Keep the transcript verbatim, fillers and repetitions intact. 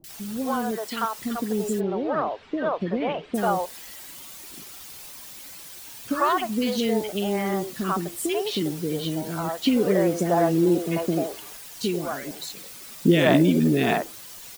one of the top companies in the world still today. So product vision and compensation vision are two areas that are unique, I think, to our industry. Yeah, and even that